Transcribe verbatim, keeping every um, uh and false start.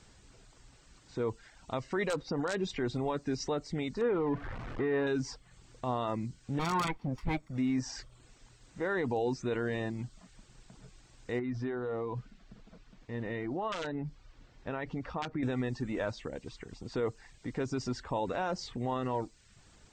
So I've freed up some registers, and what this lets me do is um, now I can take these variables that are in A zero and A one, and I can copy them into the S registers. And so because this is called S, one, I'll